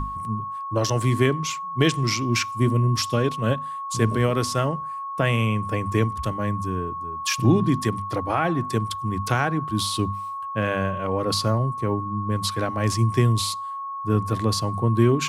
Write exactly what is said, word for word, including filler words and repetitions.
Nós não vivemos, mesmo os, os que vivem no mosteiro, não é? Sempre em oração, têm, têm tempo também de, de, de estudo e tempo de trabalho e tempo de comunitário, por isso a, a oração, que é o momento se calhar mais intenso da relação com Deus,